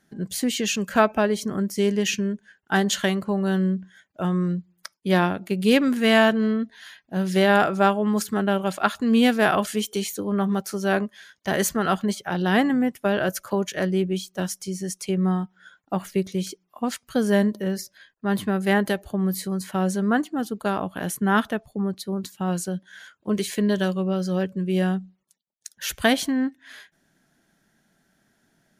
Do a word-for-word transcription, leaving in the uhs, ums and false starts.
psychischen, körperlichen und seelischen Einschränkungen ähm, ja gegeben werden. Äh, wer, warum muss man darauf achten? Mir wäre auch wichtig, so nochmal zu sagen, da ist man auch nicht alleine mit, weil als Coach erlebe ich, dass dieses Thema auch wirklich oft präsent ist, manchmal während der Promotionsphase, manchmal sogar auch erst nach der Promotionsphase. Und ich finde, darüber sollten wir sprechen.